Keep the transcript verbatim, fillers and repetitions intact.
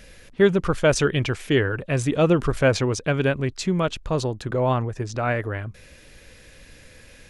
Here the professor interfered, as the other professor was evidently too much puzzled to go on with his diagram.